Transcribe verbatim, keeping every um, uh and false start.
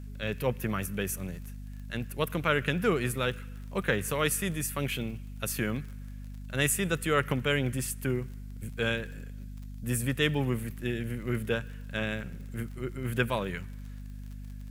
uh, to optimize based on it. And what compiler can do is like, okay, so I see this function assume, and I see that you are comparing this to uh, this vtable with uh, with the uh, with the value.